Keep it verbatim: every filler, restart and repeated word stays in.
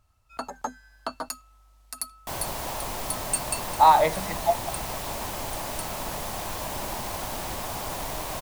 Ah, eso sí está.